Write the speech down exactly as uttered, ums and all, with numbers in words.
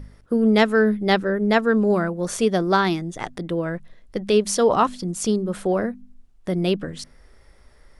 who never, never, never more will see the lions at the door that they've so often seen before, the neighbors.